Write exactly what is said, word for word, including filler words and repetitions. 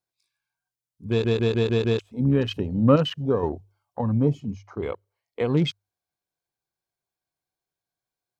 that, that, that, that, that M U S D must go on a missions trip at least